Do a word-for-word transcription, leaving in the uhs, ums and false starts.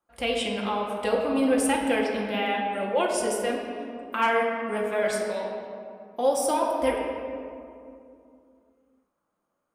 of dopamine receptors in the reward system are reversible. Also, there